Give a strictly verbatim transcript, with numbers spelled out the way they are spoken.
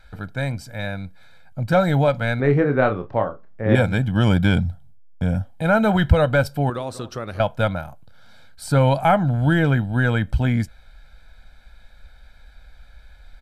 different things. And I'm telling you what, man. They hit it out of the park. And, yeah, they really did. Yeah. And I know we put our best forward also trying to help them out. So I'm really, really pleased.